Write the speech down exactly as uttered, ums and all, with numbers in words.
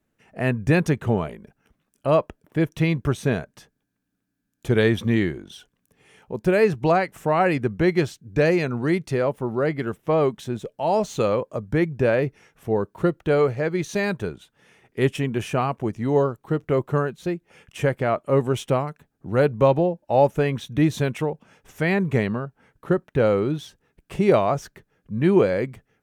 And DentaCoin, up fifteen percent. Today's news. Well, today's Black Friday, the biggest day in retail for regular folks, is also a big day for crypto-heavy Santas. Itching to shop with your cryptocurrency? Check out Overstock, Redbubble, All Things Decentral, Fangamer, Cryptos, Kiosk, Newegg,